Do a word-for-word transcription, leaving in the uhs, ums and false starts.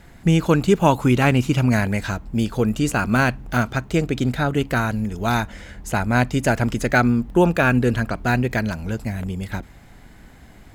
มีคนที่พอคุยได้ในที่ทำงานไหมครับมีคนที่สามารถพักเที่ยงไปกินข้าวด้วยกันหรือว่าสามารถที่จะทำกิจกรรมร่วมกันเดินทางกลับบ้านด้วยกันหลังเลิกงานมีไหมครับ